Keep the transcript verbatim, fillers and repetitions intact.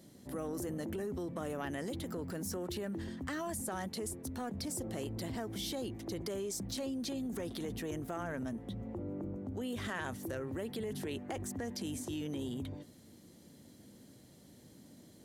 Roles in the Global Bioanalytical Consortium, our scientists participate to help shape today's changing regulatory environment. We have the regulatory expertise you need.